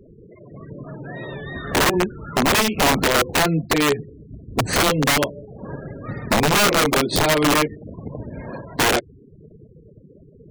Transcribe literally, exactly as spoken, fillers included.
muy importante fondo no reembolsable